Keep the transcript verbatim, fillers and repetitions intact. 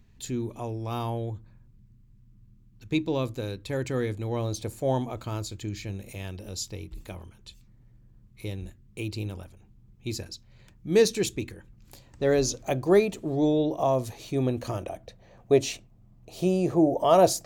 to allow the people of the territory of New Orleans to form a constitution and a state government in eighteen eleven. He says, Mister Speaker, there is a great rule of human conduct, which he who honestly